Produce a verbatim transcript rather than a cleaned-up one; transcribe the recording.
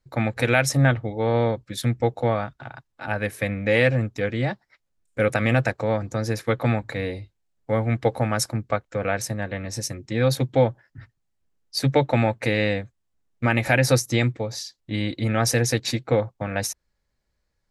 como que el Arsenal jugó pues un poco a, a- a defender en teoría, pero también atacó, entonces fue como que fue un poco más compacto el Arsenal en ese sentido, supo, supo como que manejar esos tiempos y, y no hacerse chico con la